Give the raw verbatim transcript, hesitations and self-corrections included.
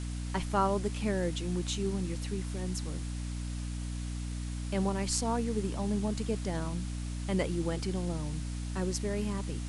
I followed the carriage in which you and your three friends were. And when I saw you were the only one to get down, and that you went in alone, I was very happy.